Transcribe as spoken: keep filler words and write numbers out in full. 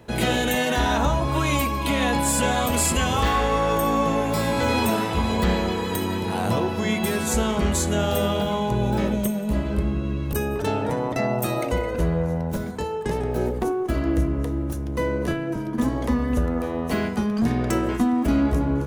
And I hope we get some snow. I hope we get some snow.